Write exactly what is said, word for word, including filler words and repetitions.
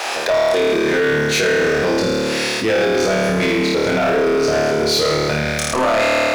You're sure Hilton. Yeah, they're designed for meetings, but they're not really designed for this sort of thing. Right.